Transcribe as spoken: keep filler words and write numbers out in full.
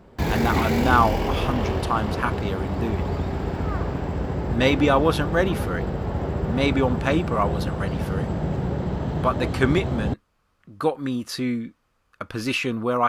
and that I'm now a hundred times happier in doing. Maybe I wasn't ready for it. Maybe on paper I wasn't ready for it. But the commitment got me to a position where I